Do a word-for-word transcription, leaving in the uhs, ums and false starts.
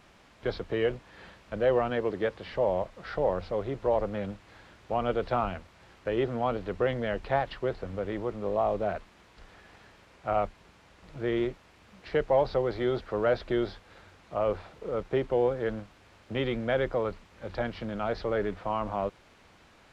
disappeared, and they were unable to get to shore, shore, so he brought them in one at a time. They even wanted to bring their catch with them, but he wouldn't allow that. Uh, the ship also was used for rescues of uh, people in needing medical at attention in isolated farmhouses.